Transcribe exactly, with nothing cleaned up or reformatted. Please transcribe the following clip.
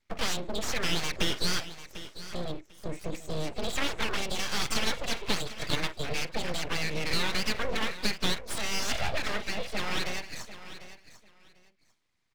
Ok, finisce male la parla, quindi sì sì sì, finisce male, però voglio dire, eh, c'è una fuga politica alla fine, quindi voglio dire, ora che quando aspetta c'è una canzone.